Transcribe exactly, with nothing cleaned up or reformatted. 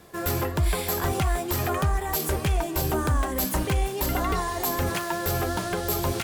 А я не пара, тебе не пара, тебе не пара.